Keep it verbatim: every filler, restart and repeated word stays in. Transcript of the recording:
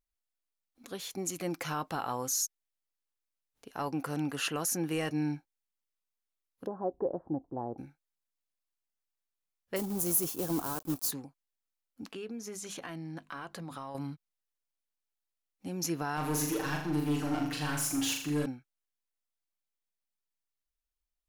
Und richten Sie den Körper aus. Die Augen können geschlossen werden oder halb geöffnet bleiben. Wenden Sie sich Ihrem Atem zu und geben Sie sich einen Atemraum. Nehmen Sie wahr, wo Sie die Atembewegung am klarsten spüren.